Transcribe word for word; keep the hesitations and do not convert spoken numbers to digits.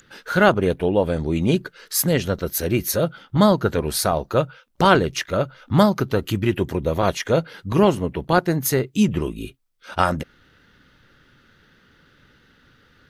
Храбрият оловен войник, снежната царица, малката русалка, палечка, малката кибритопродавачка, грозното патенце и други. А